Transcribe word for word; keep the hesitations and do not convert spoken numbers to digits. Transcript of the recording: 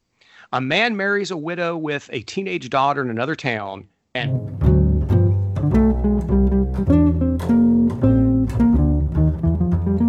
A man marries a widow with a teenage daughter in another town, and